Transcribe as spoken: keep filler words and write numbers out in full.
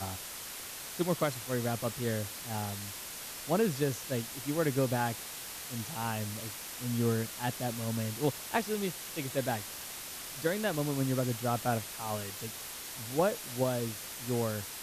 Uh, two more questions before we wrap up here. Um, one is just like, if you were to go back in time, like when you were at that moment, well, actually, let me take a step back. During that moment when you're about to drop out of college, like, what was your